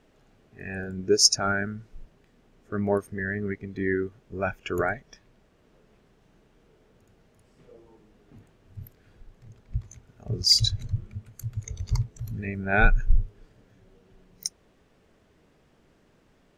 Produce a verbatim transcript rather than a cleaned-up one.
And this time, for morph mirroring, we can do left to right. I'll just name that.